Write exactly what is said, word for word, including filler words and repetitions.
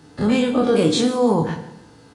止めることで中央が